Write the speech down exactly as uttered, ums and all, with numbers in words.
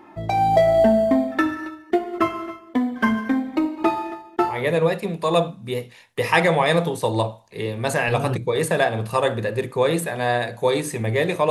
معينه دلوقتي مطالب ب- بحاجه معينه توصل لها، إيه مثلا علاقاتي مم. كويسه، لا انا متخرج بتقدير كويس، انا كويس في مجالي، خلاص